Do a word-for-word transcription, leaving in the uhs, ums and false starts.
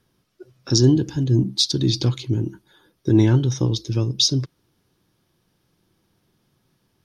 As independent studies document, the Neanderthals developed simple